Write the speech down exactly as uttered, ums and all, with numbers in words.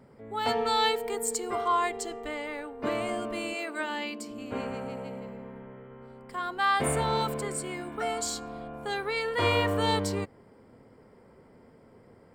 When life gets too hard to bear, we'll be right here. Come as oft as you wish, the relief that you